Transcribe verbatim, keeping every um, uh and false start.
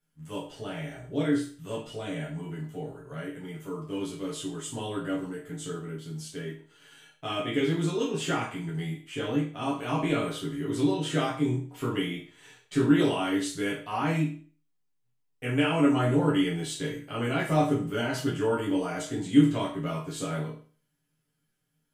the plan. What is the plan moving forward, right? I mean, for those of us who are smaller government conservatives in the state, uh, because it was a little shocking to me, Shelley, I'll, I'll be honest with you. It was a little shocking for me to realize that I am now in a minority in this state. I mean, I thought the vast majority of Alaskans, you've talked about this island,